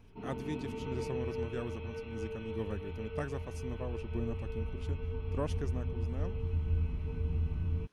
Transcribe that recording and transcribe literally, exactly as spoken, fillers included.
a dwie dziewczyny ze sobą rozmawiały za pomocą języka migowego. I to mnie tak zafascynowało, że byłem na takim kursie. Troszkę znaków znam.